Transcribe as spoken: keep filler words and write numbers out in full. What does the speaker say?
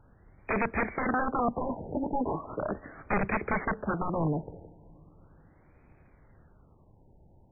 Bydd y perfformiad o beth sydd yn ochr ar y peth pwysicaf ar ôl.